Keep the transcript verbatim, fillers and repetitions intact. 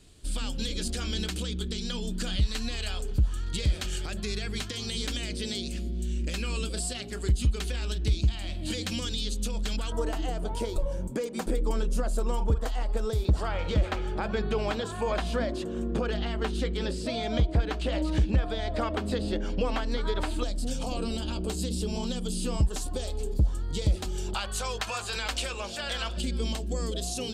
Foul niggas come in to play, but they know who cutting the net out. Yeah, I did everything they imaginate, and all of it's accurate, you can validate. Big money is talking, why would I advocate? Baby pick on the dress along with the accolades. Right, yeah, I've been doing this for a stretch. Put an average chick in the sea and make her the catch. Never in competition, want my nigga to flex. Hard on the opposition, won't ever show him respect. Yeah, I told Buzz and I'll kill him, and I'm keeping my word as soon